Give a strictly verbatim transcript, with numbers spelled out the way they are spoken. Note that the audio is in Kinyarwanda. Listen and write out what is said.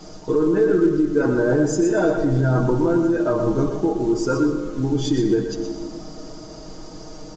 Colonel Rugigana yahise yaka ijambo maze avuga ko ubusabe bw'ubushinjacyaha